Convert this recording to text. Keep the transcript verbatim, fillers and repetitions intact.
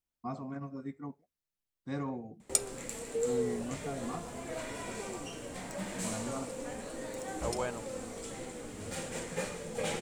más o menos así creo que, pero eh, no está de más. Está bueno.